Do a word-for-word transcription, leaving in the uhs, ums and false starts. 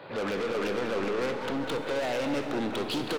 w w w punto p a n punto quito